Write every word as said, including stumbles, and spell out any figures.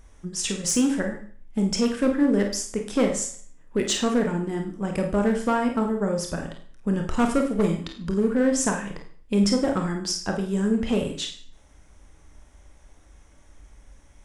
to receive her and take from her lips the kiss which hovered on them like a butterfly on a rosebud, when a puff of wind blew her aside into the arms of a young page